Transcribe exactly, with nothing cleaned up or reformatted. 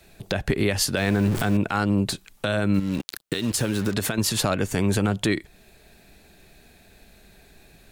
deputy yesterday, and and and um, in terms of the defensive side of things, and I do.